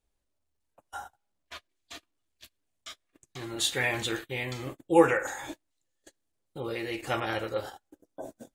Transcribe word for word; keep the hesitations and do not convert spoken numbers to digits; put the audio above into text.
And the strands are in order, the way they come out of the